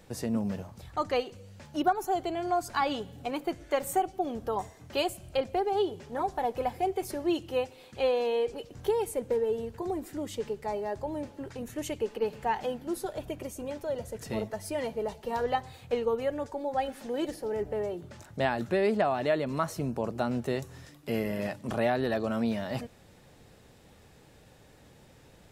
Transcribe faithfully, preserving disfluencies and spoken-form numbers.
ese número. Ok, y vamos a detenernos ahí, en este tercer punto, que es el P B I, ¿no? Para que la gente se ubique. Eh, ¿Qué es el P B I? ¿Cómo influye que caiga? ¿Cómo influye que crezca? E incluso este crecimiento de las exportaciones sí. de las que habla el gobierno, ¿cómo va a influir sobre el P B I? Mira, el P B I es la variable más importante eh, real de la economía. Es